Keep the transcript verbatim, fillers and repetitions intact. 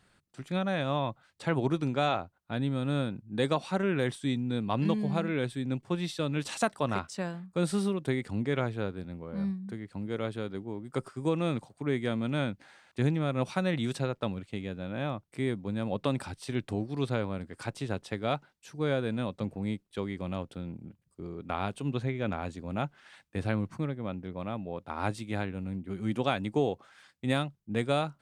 둘 중 하나예요. 잘 모르든가 아니면은 내가 화를 낼 수 있는 맘 놓고 음. 화를 낼 수 있는 포지션을 찾았거나 그쵸. 그건 스스로 되게 경계를 하셔야 되는 거예요. 음. 되게 경계를 하셔야 되고 그러니까 그거는 거꾸로 얘기하면은 이제 흔히 말하는 화낼 이유 찾았다 뭐 이렇게 얘기하잖아요. 그게 뭐냐면 어떤 가치를 도구로 사용하는 그 가치 자체가 추구해야 되는 어떤 공익적이거나 어떤 그 나 좀 더 세계가 나아지거나 내 삶을 풍요롭게 만들거나 뭐 나아지게 하려는 요- 의도가 아니고 그냥 내가